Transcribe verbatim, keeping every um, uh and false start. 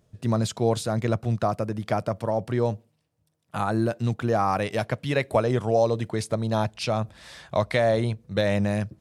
settimane scorse anche la puntata dedicata proprio al nucleare e a capire qual è il ruolo di questa minaccia. Ok? Bene.